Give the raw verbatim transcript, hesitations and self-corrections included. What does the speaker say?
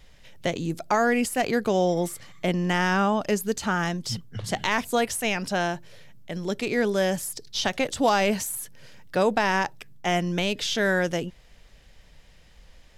that you've already set your goals, and now is the time to, to act like Santa and look at your list, check it twice, go back, and make sure that